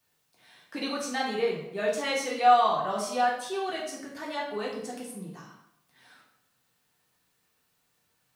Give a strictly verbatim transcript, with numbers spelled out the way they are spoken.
그리고 지난 일 일 열차에 실려 러시아 티오레츠크 탄약고에 도착했습니다.